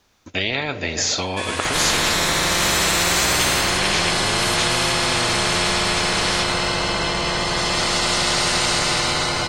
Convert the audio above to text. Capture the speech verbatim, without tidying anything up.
There they saw a crucifix.